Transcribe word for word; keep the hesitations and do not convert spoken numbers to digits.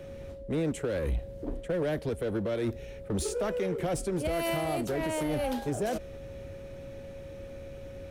Me and Trey. Trey Ratcliffe, everybody, from stuck in customs dot com. Great to see you. Is that